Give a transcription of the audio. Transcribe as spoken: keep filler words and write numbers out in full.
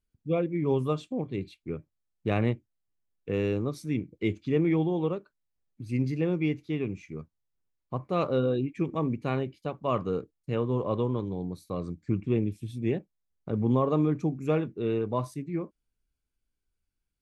güzel bir yozlaşma ortaya çıkıyor. Yani e, nasıl diyeyim, etkileme yolu olarak zincirleme bir etkiye dönüşüyor. Hatta e, hiç unutmam, bir tane kitap vardı. Theodor Adorno'nun olması lazım. Kültür Endüstrisi diye. Hani bunlardan böyle çok güzel e, bahsediyor.